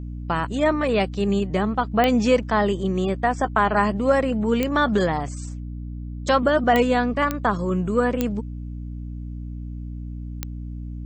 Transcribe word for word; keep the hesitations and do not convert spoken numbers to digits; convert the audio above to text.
Pak, ia meyakini dampak banjir kali ini tak separah dua ribu lima belas. Coba bayangkan tahun dua ribu